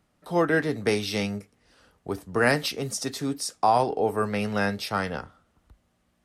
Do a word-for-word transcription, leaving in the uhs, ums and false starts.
Headquartered in Beijing, with branch institutes all over mainland China.